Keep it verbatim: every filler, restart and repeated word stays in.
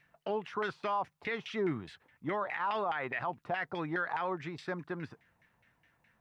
Ultra Soft Tissues, your ally to help tackle your allergy symptoms